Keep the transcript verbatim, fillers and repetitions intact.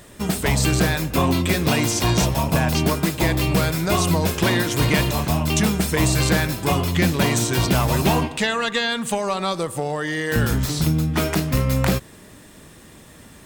Faces and broken laces, that's what we get when the smoke clears. We get two faces and broken laces. Now we won't care again for another four years.